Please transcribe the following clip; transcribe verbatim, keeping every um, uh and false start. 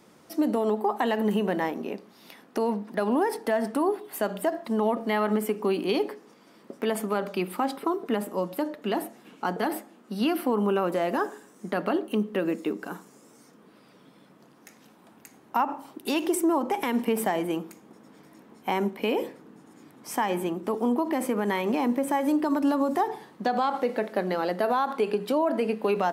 इसमें दोनों को अलग नहीं बनाएंगे। तो W H does do subject note never में से कोई एक प्लस वर्ब की first form plus object plus others, ये फॉर्मूला हो जाएगा डबल इंट्रोगेटिव का। अब एक इसमें होते हैं एम्फेसाइजिंग, एम्फेसाइजिंग तो उनको कैसे बनाएंगे? एम्फेसाइजिंग का मतलब होता है दबाव पे कट करने वाला, दबाव देके जोर देके कोई बात